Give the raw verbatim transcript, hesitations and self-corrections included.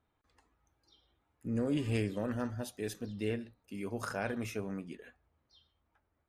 نوعی حیوان هم هست به اسم دل که یهو خر میشه و میگیره.